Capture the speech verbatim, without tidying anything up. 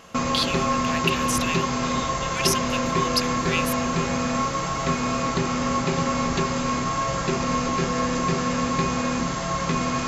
Cue the podcast title, in which some of the qualms are raised.